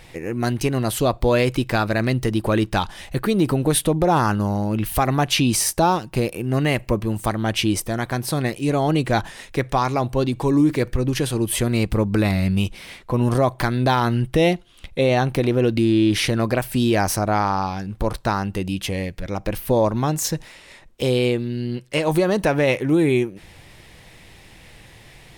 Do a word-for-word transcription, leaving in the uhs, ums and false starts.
mantiene una sua poetica veramente di qualità. E quindi con questo brano, Il farmacista, che non è proprio un farmacista, è una canzone ironica che parla un po' di colui che produce soluzioni ai problemi, con un rock andante, e anche a livello di scenografia sarà importante, dice, per la performance. E, e ovviamente vabbè, lui